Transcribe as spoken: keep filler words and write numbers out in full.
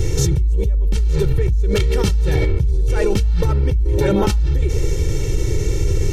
in case we ever face to face and make contact. The title held by me and my bitch.